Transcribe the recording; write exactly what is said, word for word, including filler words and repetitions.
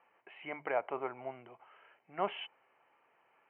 siempre a todo el mundo. No